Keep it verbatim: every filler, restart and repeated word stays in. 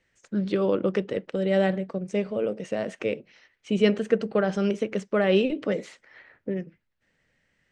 Yo lo que te podría dar de consejo, lo que sea, es que si sientes que tu corazón dice que es por ahí, pues, mm,